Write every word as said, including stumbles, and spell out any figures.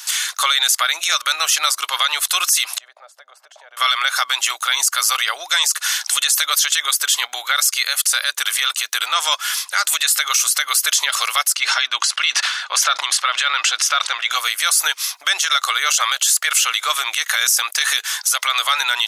Kolejne sparingi odbędą się na zgrupowaniu w Turcji. dziewiętnastego stycznia rywalem Lecha będzie ukraińska Zoria Ługańsk, dwudziestego trzeciego stycznia bułgarski F C Etyr Wielkie Tyrnowo, a dwudziestego szóstego stycznia chorwacki Hajduk Split. Ostatnim sprawdzianem przed startem ligowej wiosny będzie dla kolejorza mecz z pierwszoligowym G K S-em Tychy, zaplanowany na niedzielę